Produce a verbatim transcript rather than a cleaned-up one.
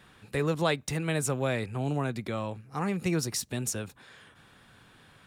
They lived like ten minutes away. No one wanted to go. I don't even think it was expensive.